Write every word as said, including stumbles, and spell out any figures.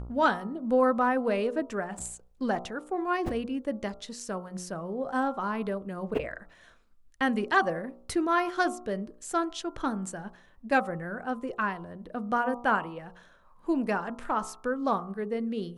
One bore by way of address, letter for my lady the Duchess so-and-so of I don't know where, and the other to my husband Sancho Panza, governor of the island of Barataria, whom God prosper longer than me.